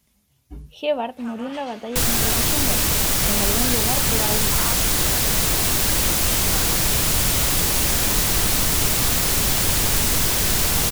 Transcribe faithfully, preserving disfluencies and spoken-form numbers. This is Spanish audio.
Gebhard murió en la batalla contra los húngaros, en algún lugar por ahí.